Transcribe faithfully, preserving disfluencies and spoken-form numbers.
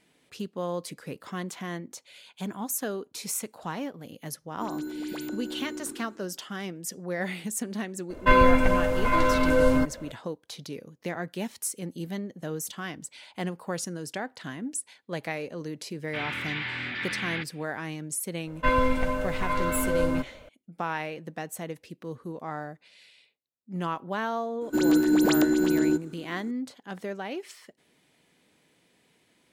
people, to create content, and also to sit quietly as well. We can't discount those times where sometimes we, we are not able to do the things we'd hope to do. There are gifts in even those times. And of course, in those dark times, like I allude to very often, the times where I am sitting or have been sitting by the bedside of people who are not well or who are nearing the end of their life,